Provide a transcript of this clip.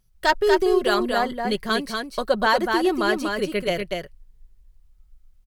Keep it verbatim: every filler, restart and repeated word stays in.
కపిల్ దేవ్ రాంలాల్ నిఖాంజ్ ఒక భారతీయ మాజీ క్రికెటర్.